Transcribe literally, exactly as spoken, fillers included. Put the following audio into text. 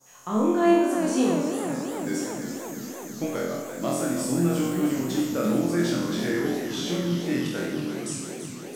案外難しいんですよ。ですね。今回はまさにそんな状況に陥った納税者の事例を一緒に見ていきたいと思います。